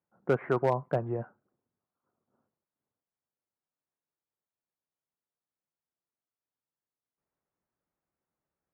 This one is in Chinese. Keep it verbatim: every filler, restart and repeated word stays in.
的时光感觉。